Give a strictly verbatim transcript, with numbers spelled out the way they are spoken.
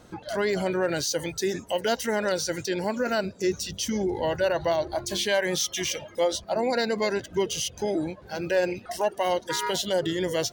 three hundred seventeen. Of that three hundred seventeen, one hundred eighty-two or thereabout are tertiary institutions, because I don't want anybody to go to school and then drop out, especially at the university.